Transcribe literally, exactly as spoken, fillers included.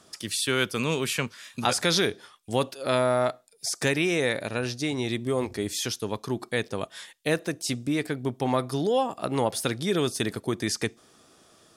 все это, ну, в общем... А да. скажи, вот э, скорее рождение ребенка и все, что вокруг этого, это тебе как бы помогло, ну, абстрагироваться или какой-то эскапизм